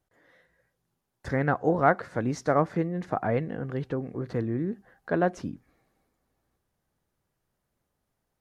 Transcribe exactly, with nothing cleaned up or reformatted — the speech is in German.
Trainer Orak verließ daraufhin den Verein in Richtung Ötelül Galaţi.